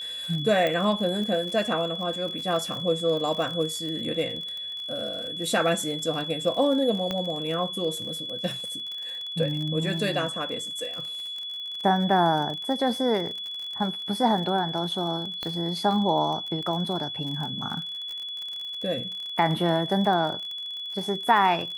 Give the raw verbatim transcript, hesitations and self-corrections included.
嗯、对，然后可能可能在台湾的话就比较常会说老板会是有点呃，就下班时间之后还跟你说哦那个某某某你要做什么什么这样子，对、嗯、我觉得最大差别是这样。真的，这就是很不是很多人都说就是生活与工作的平衡吗？对，感觉真的就是在